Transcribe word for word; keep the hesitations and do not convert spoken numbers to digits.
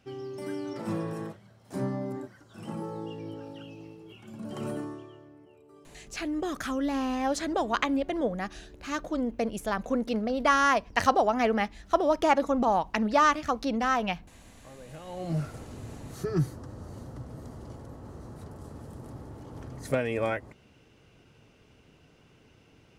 ฉันบอกเขาแล้วฉันบอกว่าอันนี้เป็นหมูนะถ้าคุณเป็นอิสลามคุณกินไม่ได้แต่เขาบอกว่าไงรู้ไหมเขาบอกว่าแกเป็นคนบอกอนุญาตให้เขากินได้ไงIt's funny like